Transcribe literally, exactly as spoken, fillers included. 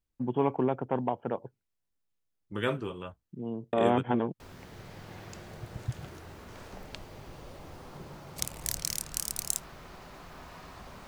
البطولة كلها كانت أربع فرق أصلا. بجد والله. مم. ايه ده؟ فاحنا